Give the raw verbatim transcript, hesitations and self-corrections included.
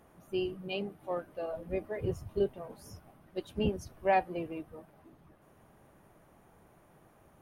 The name for the river is Plutos, which means "gravelly river".